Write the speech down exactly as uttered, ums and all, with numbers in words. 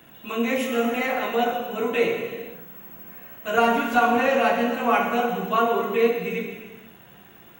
Mangesh Narde, Amar Warude, Raju Jambhale, Rajendra Wadkar, Bhupal Warude, Dilip